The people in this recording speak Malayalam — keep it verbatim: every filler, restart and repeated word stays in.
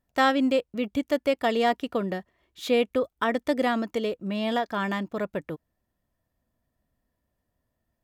ഭർത്താവിന്റെ വിഡ്ഢിത്തത്തെ കളിയാക്കിക്കൊണ്ട് ഷേട്ടു അടുത്ത ഗ്രാമത്തിലെ മേള കാണാൻ പുറപ്പെട്ടു.